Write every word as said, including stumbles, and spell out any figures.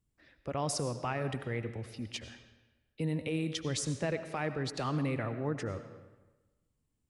but also a biodegradable future. In an age where synthetic fibers dominate our wardrobe,